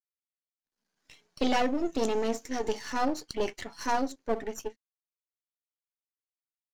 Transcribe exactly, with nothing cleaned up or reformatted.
El álbum tiene mezclas de house, electro house, progressive